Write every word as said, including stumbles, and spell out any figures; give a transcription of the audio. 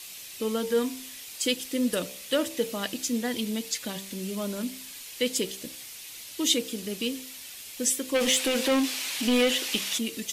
Doladım, çektim dört. dört defa içinden ilmek çıkarttım yuvanın ve çektim. Bu şekilde bir fıstık oluşturdum. bir, iki, üç,